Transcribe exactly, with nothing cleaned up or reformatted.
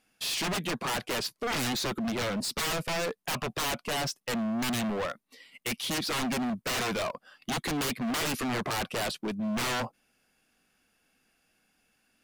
distribute your podcast for you so it can be heard on Spotify, Apple Podcast, and many more. It keeps on getting better, though. You can make money from your podcast with no